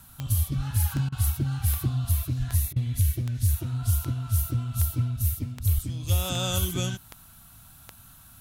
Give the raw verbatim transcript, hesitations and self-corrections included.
تو قلبم